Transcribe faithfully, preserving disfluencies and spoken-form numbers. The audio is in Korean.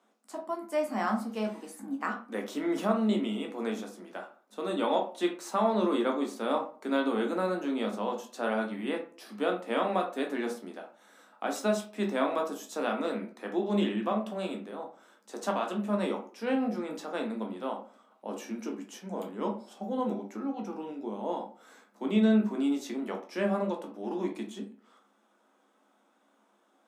첫 번째 사연 소개해 보겠습니다. 네, 김현님이 보내주셨습니다. 저는 영업직 사원으로 일하고 있어요. 그날도 외근하는 중이어서 주차를 하기 위해 주변 대형마트에 들렸습니다. 아시다시피 대형마트 주차장은 대부분이 일방 통행인데요. 제 차 맞은편에 역주행 중인 차가 있는 겁니다. 아, 진짜 미친 거 아니야? 사고 나면 어쩌려고 저러는 거야? 본인은 본인이 지금 역주행하는 것도 모르고 있겠지?